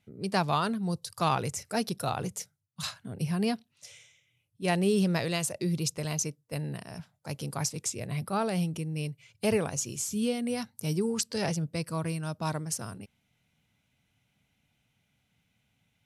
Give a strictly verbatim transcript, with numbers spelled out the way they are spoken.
mitä vaan, mutta kaalit, kaikki kaalit, oh, ne on ihania. Ja niihin mä yleensä yhdistelen sitten kaikkiin kasviksi ja näihin kaaleihinkin niin erilaisia sieniä ja juustoja, esimerkiksi pecorinoa ja parmesaania.